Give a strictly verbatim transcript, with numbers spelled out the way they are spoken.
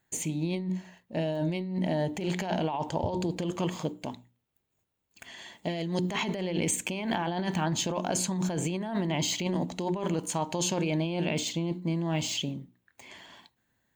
من تلك العطاءات وتلك الخطة. المتحدة للإسكان أعلنت عن شراء أسهم خزينة من عشرين أكتوبر ل تسعتاشر يناير عشرين اتنين وعشرين.